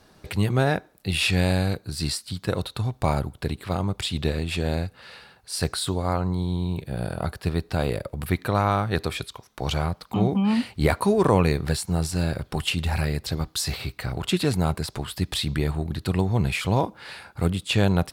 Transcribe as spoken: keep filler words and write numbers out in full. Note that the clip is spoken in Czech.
Řekněme, že zjistíte od toho páru, který k vám přijde, že sexuální aktivita je obvyklá, je to všecko v pořádku. Mm-hmm. Jakou roli ve snaze počít hraje třeba psychika? Určitě znáte spousty příběhů, kdy to dlouho nešlo, rodiče nad